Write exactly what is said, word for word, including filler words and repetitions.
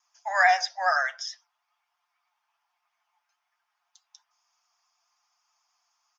or as words.